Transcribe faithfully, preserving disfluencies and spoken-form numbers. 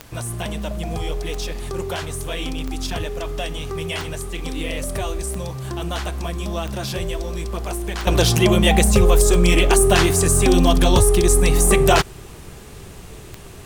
Настанет, обниму ее плечи руками своими, печаль оправданий меня не настигнет. Я искал весну, она так манила, отражение луны по проспектам дождливым. Я гостил во всем мире, оставив все силы, но отголоски весны всегда